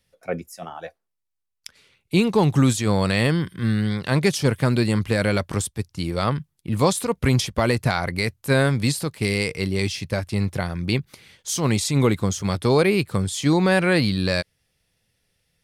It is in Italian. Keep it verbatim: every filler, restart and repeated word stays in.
tradizionale. In conclusione, mh, anche cercando di ampliare la prospettiva, il vostro principale target, visto che e li hai citati entrambi, sono i singoli consumatori, i consumer, il